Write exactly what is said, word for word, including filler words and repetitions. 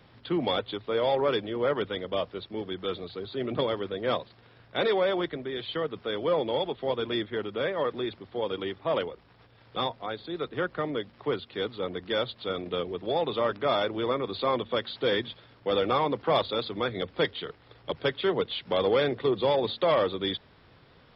too much if they already knew everything about this movie business. They seem to know everything else. Anyway, we can be assured that they will know before they leave here today, or at least before they leave Hollywood. Now, I see that here come the quiz kids and the guests, and uh, with Walt as our guide, we'll enter the sound effects stage, where they're now in the process of making a picture. A picture which, by the way, includes all the stars of these